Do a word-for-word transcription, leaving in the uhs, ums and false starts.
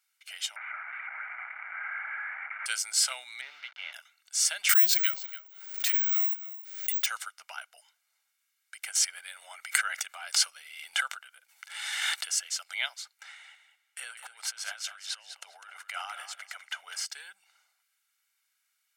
Occasional. And so men began, centuries ago, to interpret the Bible. Because, see, they didn't want to be corrected by it, so they interpreted it to say something else. It says, as a result, the Word of God has become twisted.